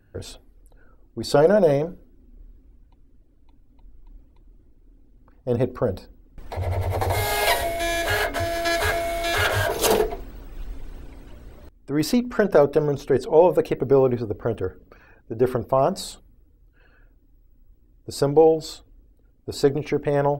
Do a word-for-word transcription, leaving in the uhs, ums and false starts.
We sign our name and hit print. The receipt printout demonstrates all of the capabilities of the printer. The different fonts, the symbols, the signature panel,